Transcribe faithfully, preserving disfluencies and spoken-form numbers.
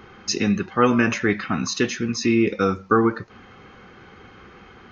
in the parliamentary constituency of Berwick.